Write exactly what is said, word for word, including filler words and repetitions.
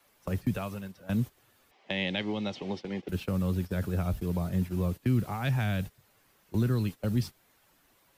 It's like two thousand ten. And everyone that's been listening to the show knows exactly how I feel about Andrew Luck. Dude, I had literally every